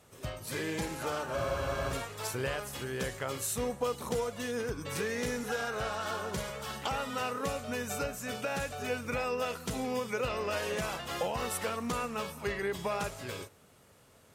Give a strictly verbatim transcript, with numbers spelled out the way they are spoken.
Дзинь-дзаран, следствие к концу подходит. Дзинь-дзаран, а народный заседатель дралаху дралая, он с карманов выгребатель.